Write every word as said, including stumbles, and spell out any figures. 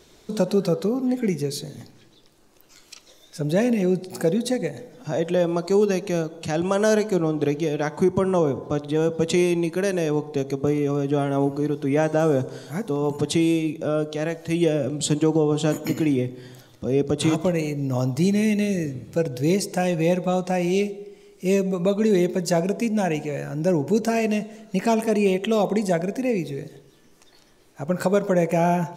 થતું થતું નીકળી જશે. સમજાય ને? એવું કર્યું છે કે? હા, એટલે એમાં કેવું થાય કે ખ્યાલમાં ના રહે કે નોંધ રહી કે રાખવી પણ ન હોય, પછી નીકળે ને એ વખતે કે ભાઈ હવે જો આને આવું કર્યું તો યાદ આવે, તો પછી ક્યારેક થઈ જાય સંજોગો વસાત નીકળીએ એ પછી પણ એ નોંધીને એને પર દ્વેષ થાય, વેરભાવ થાય, એ એ બગડ્યું, એ પછી જાગૃતિ જ ના રહી કહેવાય. અંદર ઊભું થાય ને નિકાલ કરીએ એટલો આપણી જાગૃતિ રહેવી જોઈએ. આપણને ખબર પડે કે આ